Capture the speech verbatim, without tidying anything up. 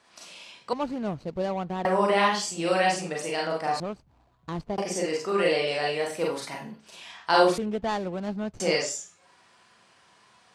¿Cómo si no se puede aguantar horas y horas investigando casos hasta que se descubre la ilegalidad que buscan? Agustín, ¿qué tal? Buenas noches.